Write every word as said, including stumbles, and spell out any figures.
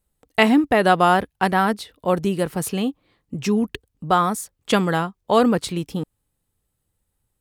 اہم پیداوار اناج اور دیگر فصلیں، جوٹ، بانس، چمڑا اور مچھلی تھیں۔